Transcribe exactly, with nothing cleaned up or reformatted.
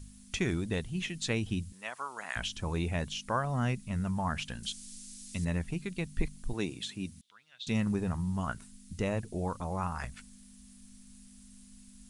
Two, that he should say he'd never rest till he had Starlight and the Marstons, and that if he could get picked police, he'd bring us in within a month, dead or alive.